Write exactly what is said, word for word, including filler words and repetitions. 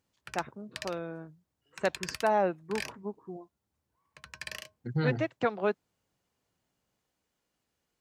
Par contre, heu, ça pousse pas, heu, beaucoup, beaucoup, hein. Mmh mh. Peut-être qu'en Bret